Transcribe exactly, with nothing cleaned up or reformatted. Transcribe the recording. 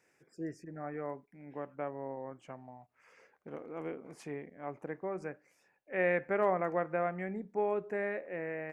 Sì, sì, no, io mm, guardavo, diciamo, ero- ave- sì, altre cose, eh, però la guardava mio nipote